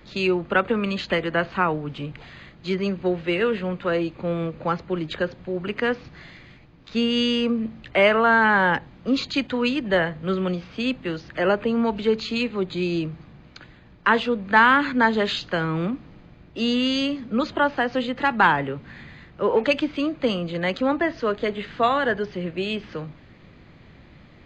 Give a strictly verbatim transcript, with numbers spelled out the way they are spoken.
que o próprio Ministério da Saúde desenvolveu junto aí com, com as políticas públicas, que ela, instituída nos municípios, ela tem um objetivo de ajudar na gestão e nos processos de trabalho. O, o que que se entende, né? Que uma pessoa que é de fora do serviço,